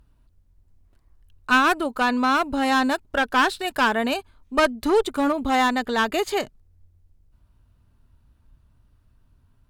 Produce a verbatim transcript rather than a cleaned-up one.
આ દુકાનમાં ભયાનક પ્રકાશને કારણે બધું જ ઘણું ભયાનક લાગે છે.